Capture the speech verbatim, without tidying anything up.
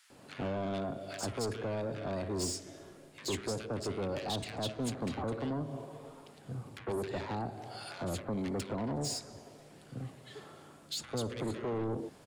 Uh, I first guy uh, who was dressed up as a Ash Ketchum from Pokemon, but with the hat uh, from McDonald's. So that's pretty cool.